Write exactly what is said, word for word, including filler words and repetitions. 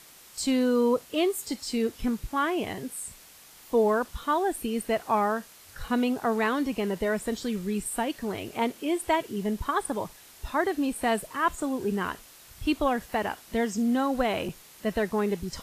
to institute compliance for policies that are coming around again, that they're essentially recycling. And is that even possible? Part of me says absolutely not. People are fed up. There's no way that they're going to be